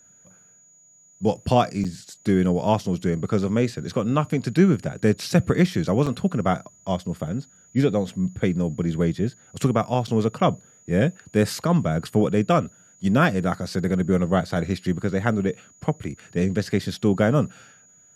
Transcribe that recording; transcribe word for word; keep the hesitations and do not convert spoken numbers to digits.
what Partey's doing or what Arsenal's doing because of Mason. It's got nothing to do with that. They're separate issues. I wasn't talking about Arsenal fans. You don't, don't pay nobody's wages. I was talking about Arsenal as a club. Yeah, they're scumbags for what they've done. United, like I said, they're going to be on the right side of history because they handled it properly. Their investigation's still going on.